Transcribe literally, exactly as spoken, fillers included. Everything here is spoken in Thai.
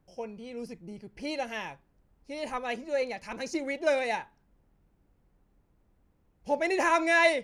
คนที่รู้สึกดีคือพี่ต่างหากที่ทำอะไรที่ตัวเองอยากทำทั้งชีวิตเลยอ่ะผมไม่ได้ทำไง